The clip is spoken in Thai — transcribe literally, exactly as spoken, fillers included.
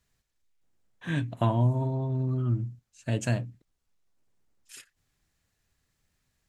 อ๋อใช่ใช่